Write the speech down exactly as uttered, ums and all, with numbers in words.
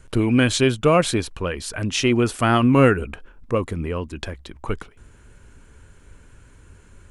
To Missus Darcy's place, and she was found murdered, broke in the old detective quickly.